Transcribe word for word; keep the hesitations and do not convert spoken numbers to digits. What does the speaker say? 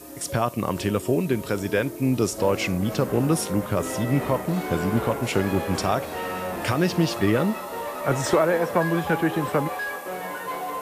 Experten am Telefon, den Präsidenten des Deutschen Mieterbundes, Lukas Siebenkotten. Herr Siebenkotten, schönen guten Tag. Kann ich mich wehren? Also zuallererst mal muss ich natürlich den Vermieter